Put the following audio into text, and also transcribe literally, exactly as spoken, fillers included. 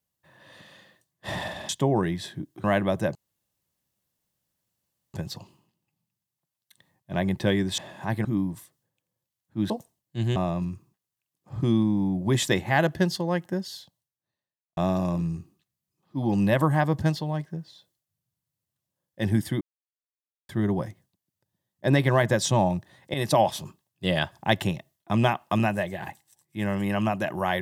stories who write about that pencil. And I can tell you this, I can who've, who's, mm-hmm. um, who wish they had a pencil like this, um, who will never have a pencil like this, and who threw, threw it away. And they can write that song, and it's awesome. Yeah. I can't. I'm not, I'm not that guy. You know what I mean? I'm not that writer.